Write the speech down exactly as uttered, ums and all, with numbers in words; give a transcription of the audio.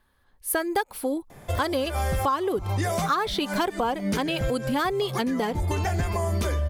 સંદકફુ અને ફાલુત આ શિખર પર અને ઉદ્યાનની અંદર